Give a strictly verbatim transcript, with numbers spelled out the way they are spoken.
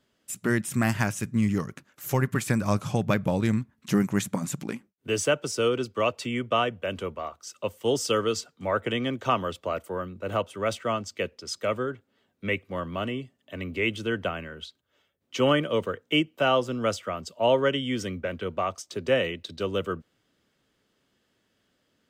Spirits Manhasset, New York. forty percent alcohol by volume. Drink responsibly. This episode is brought to you by Bento Box, a full-service marketing and commerce platform that helps restaurants get discovered, make more money, and engage their diners. Join over eight thousand restaurants already using Bento Box today to deliver